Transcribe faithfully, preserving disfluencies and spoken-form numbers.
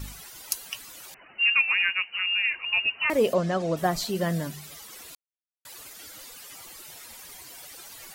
Ari onago da shigana.